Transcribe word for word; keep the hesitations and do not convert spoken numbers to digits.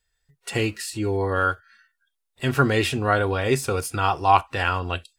takes your information right away, so it's not locked down. Like